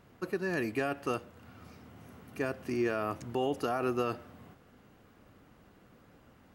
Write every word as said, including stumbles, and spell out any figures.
Look at that, he got the got the uh, bolt out of the